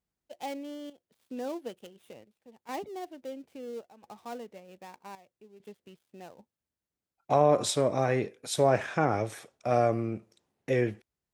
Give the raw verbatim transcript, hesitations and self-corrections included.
any snow vacations? Because I've never been to um, a holiday that I it would just be snow. Uh, so I so I have um it